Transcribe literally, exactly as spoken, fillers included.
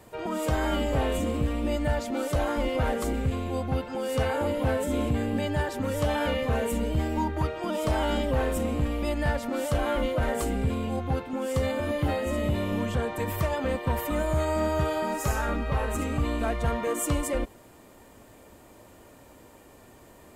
Ménage moi au bout de moi, ménage moi au bout de moi, ménage moi au bout de moi. Où j'en t'ai fermé confiance, ta jambe si c'est